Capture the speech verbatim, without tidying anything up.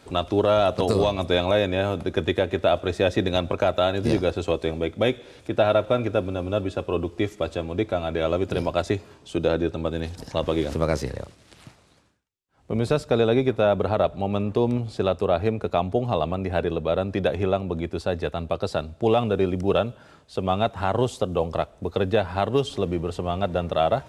Natura atau Betul. uang atau yang lain ya. Ketika kita apresiasi dengan perkataan itu ya. juga sesuatu yang baik-baik. Kita harapkan kita benar-benar bisa produktif pasca mudik. Kang Ade Alawi, terima ya. kasih sudah hadir tempat ini. Selamat pagi, Kang. Terima kasih, Leo. Pemirsa, sekali lagi kita berharap momentum silaturahim ke kampung halaman di hari Lebaran tidak hilang begitu saja tanpa kesan. Pulang dari liburan, semangat harus terdongkrak, bekerja harus lebih bersemangat dan terarah,